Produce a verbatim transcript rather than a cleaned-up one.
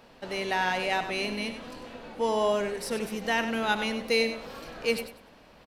De la E A P N por solicitar nuevamente